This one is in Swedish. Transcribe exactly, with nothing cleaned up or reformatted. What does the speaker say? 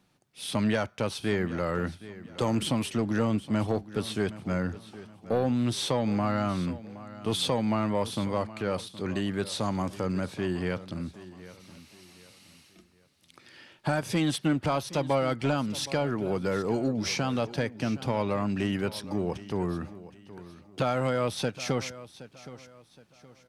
som hjärtats virvlar, de som slog runt med hoppets rytmer, om sommaren, då sommaren var som vackrast och livet sammanföll med friheten. Här finns nu en plats där bara glömska råder och okända tecken talar om livets gåtor. Där har jag sett körs...